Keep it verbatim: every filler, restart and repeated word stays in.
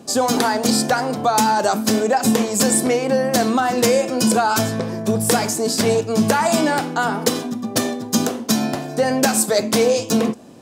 So unheimlich dankbar dafür, dass dieses Mädel in mein Leben trat. Du zeigst nicht jedem deine Art, denn das wäre gegen